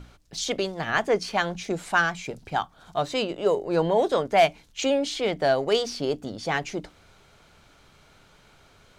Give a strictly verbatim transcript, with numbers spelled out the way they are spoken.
士兵拿着枪去发选票哦，所以有有某种在军事的威胁底下去